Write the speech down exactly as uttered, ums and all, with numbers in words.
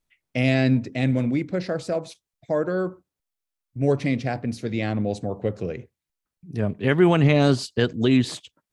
And, and when we push ourselves harder, more change happens for the animals more quickly. Yeah, everyone has at least